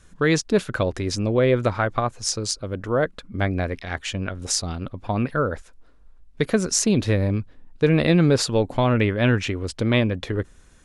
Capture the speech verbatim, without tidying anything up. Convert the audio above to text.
raised difficulties in the way of the hypothesis of a direct magnetic action of the sun upon the earth, because it seemed to him that an inadmissible quantity of energy was demanded to